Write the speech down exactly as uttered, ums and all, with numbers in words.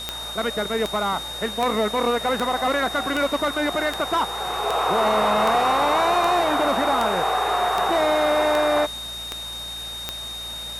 La mete al medio para el Morro, el Morro de cabeza para Cabrera, está el primero, tocó al medio, Peralta está. ¡Gol de Nacional! ¡Gol!